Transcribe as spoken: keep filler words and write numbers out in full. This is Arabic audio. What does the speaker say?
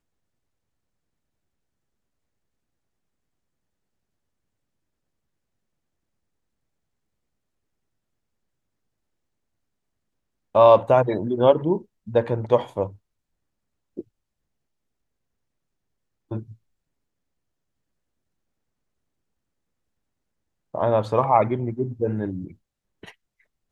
اه، بتاع ليوناردو ده كان تحفة. انا بصراحة عاجبني جدا ال...